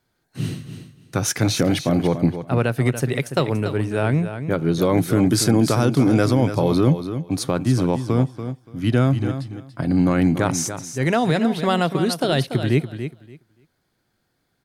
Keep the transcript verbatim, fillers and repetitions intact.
Das kann ich dir auch nicht beantworten. Aber dafür gibt es ja die Extra-Runde, würde ich sagen. Ja, wir sorgen für ein bisschen Unterhaltung in der Sommerpause. Und zwar diese Woche wieder mit einem neuen Gast. Ja genau, wir haben nämlich mal nach Österreich geblickt.